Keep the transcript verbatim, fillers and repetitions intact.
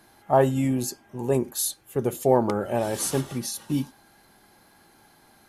I use links for the former and I simply speak